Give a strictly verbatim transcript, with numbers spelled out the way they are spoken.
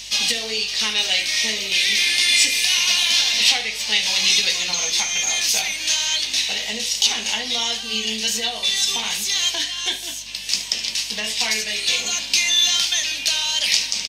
doughy, kind of like clinging. It's just, it's hard to explain, but when you do it, you know what I'm talking about. So, but and it's fun. I love kneading the dough. It's fun. The best part of baking.